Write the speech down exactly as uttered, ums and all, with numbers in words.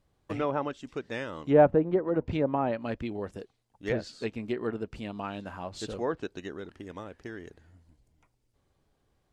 I don't know how much you put down. Yeah, if they can get rid of P M I, it might be worth it. Yes. They can get rid of the P M I in the house. It's so. worth it to get rid of P M I, period.